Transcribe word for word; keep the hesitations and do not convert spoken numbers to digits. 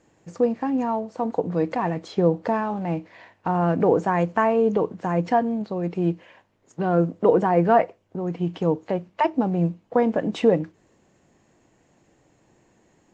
Swing khác nhau, xong cộng với cả là chiều cao này, uh, độ dài tay, độ dài chân, rồi thì uh, độ dài gậy, rồi thì kiểu cái cách mà mình quen vận chuyển